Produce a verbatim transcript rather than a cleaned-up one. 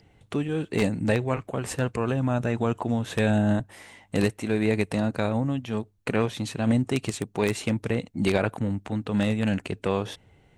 tuyo, eh, da igual cuál sea el problema, da igual cómo sea el estilo de vida que tenga cada uno, yo creo sinceramente que se puede siempre llegar a como un punto medio en el que todos